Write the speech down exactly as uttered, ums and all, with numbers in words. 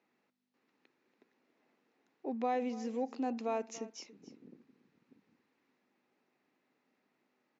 убавить звук на двадцать